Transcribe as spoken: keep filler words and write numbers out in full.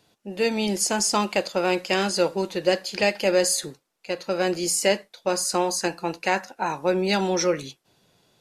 deux mille cinq cent quatre-vingt-quinze route d'Attila Cabassou, quatre-vingt-dix-sept, trois cent cinquante-quatre à Remire-Montjoly